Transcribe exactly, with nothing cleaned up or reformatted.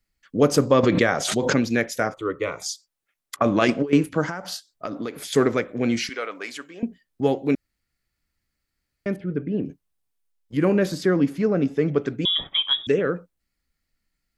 What's above a gas? What comes next after a gas? A light wave, perhaps, uh, like sort of like when you shoot out a laser beam. Well, when you through the beam, you don't necessarily feel anything, but the beam is there.